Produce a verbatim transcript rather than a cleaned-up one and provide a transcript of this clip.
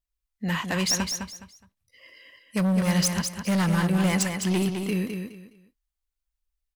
nähtävissä. Ja mun mielestä elämään yleensä liittyy